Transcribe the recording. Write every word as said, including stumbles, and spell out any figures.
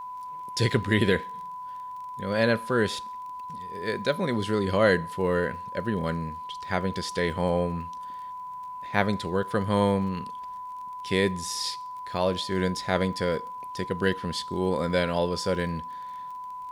take a breather. You know, and at first, it definitely was really hard for everyone, just having to stay home, having to work from home, kids, college students having to take a break from school, and then all of a sudden